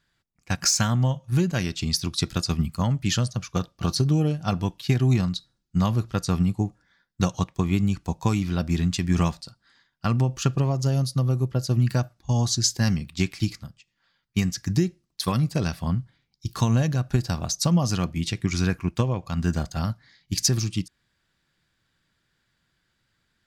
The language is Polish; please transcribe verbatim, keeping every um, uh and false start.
Tak samo wydajecie instrukcje pracownikom, pisząc na przykład procedury albo kierując nowych pracowników do odpowiednich pokoi w labiryncie biurowca, albo przeprowadzając nowego pracownika po systemie, gdzie kliknąć. Więc gdy dzwoni telefon i kolega pyta was, co ma zrobić, jak już zrekrutował kandydata i chce wrzucić